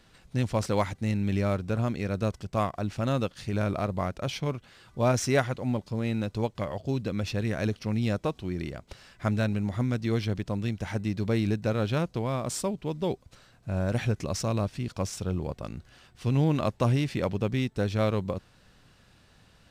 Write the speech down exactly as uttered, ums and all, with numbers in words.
اثنين فاصلة واحد اثنين مليار درهم إيرادات قطاع الفنادق خلال أربعة أشهر. وسياحة أم القوين توقع عقود مشاريع إلكترونية تطويرية. حمدان بن محمد يوجه بتنظيم تحدي دبي للدراجات والصوت والضوء. رحلة الأصالة في قصر الوطن. فنون الطهي في أبو ظبي تجارب